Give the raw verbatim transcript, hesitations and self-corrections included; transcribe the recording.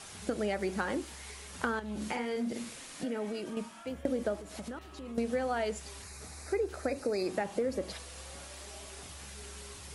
constantly every time. Um, and, you know, we, we basically built this technology, and we realized pretty quickly that there's a